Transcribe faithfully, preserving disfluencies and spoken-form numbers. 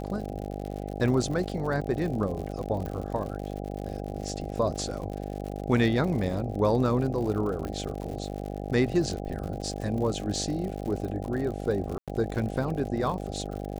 Clinton, and was making rapid inroad upon her heart, at least he thought so, when a young man well known in the literary circles made his appearance and was received with a degree of favor that confounded the officer